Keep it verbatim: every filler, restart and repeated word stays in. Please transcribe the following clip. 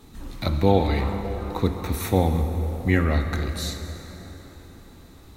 A boy could perform miracles.